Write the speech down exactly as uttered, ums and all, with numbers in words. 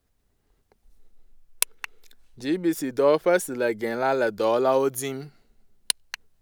G B C dɔwɔƒe si le Gɛnla le dɔwɔlawo dim.